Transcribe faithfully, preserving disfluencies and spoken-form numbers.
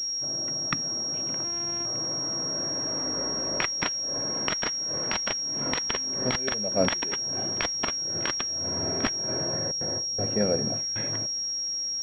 このような感じで炊き上がります。